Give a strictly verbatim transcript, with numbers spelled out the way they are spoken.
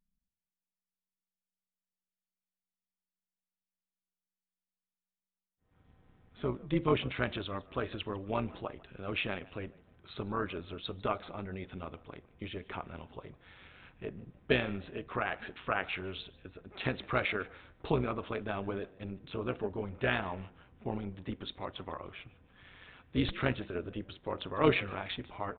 So deep ocean trenches are places where one plate, an oceanic plate, submerges or subducts underneath another plate, usually a continental plate. It bends, it cracks, it fractures, it's intense pressure pulling the other plate down with it, and so therefore going down, forming the deepest parts of our ocean. These trenches that are the deepest parts of our ocean are actually part